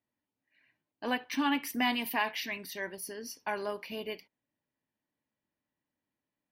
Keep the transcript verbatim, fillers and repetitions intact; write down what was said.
Electronics manufacturing services are located